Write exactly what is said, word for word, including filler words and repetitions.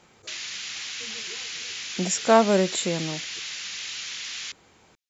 дискавери ченел